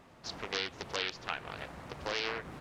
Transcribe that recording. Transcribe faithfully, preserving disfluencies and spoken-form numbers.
pervades the player's timeline. The player